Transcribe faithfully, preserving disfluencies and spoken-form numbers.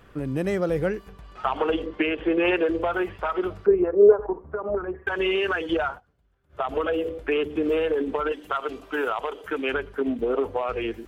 நினைவலைகள். தமிழை பேசினேன் என்பதை தவிர்த்து என்ன குற்றம் நினைத்தனேன் ஐயா. தமிழை பேசினேன் என்பதை தவிர்த்து அவருக்கும் எனக்கும் வேறுபாடு இது.